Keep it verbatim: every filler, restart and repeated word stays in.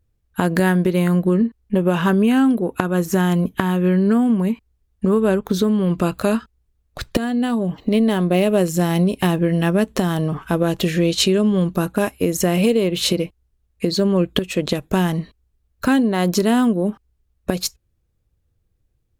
agambire ngu nibahamya ngu abazaani abiri n'omwe nibo barikuza omu mpaka kutaanaho n'enamba y'abazaani abiri na bataano abatujwekiire omu mpaka ezahererukire ez'omu Rutocho Japan kandi nagira ngu